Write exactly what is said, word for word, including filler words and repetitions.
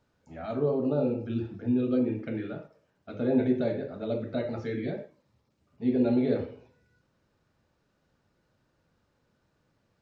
ಯಾರೂ ಅವ್ರನ್ನ ಬೆಲ್ ಬೆನ್ನೆಲುಬಾಗಿ ನಿಂತ್ಕೊಂಡಿಲ್ಲ. ಆ ಥರ ನಡೀತಾ ಇದೆ. ಅದೆಲ್ಲ ಬಿಟ್ಟಾಕೋಣ ಸೈಡ್ಗೆ. ಈಗ ನಮಗೆ